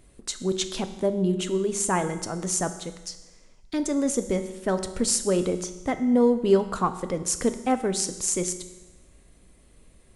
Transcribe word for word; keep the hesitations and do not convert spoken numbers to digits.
which kept them mutually silent on the subject, and Elizabeth felt persuaded that no real confidence could ever subsist